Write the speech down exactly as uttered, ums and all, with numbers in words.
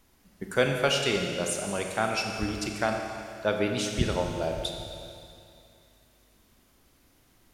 Wir können verstehen, dass amerikanischen Politikern da wenig Spielraum bleibt.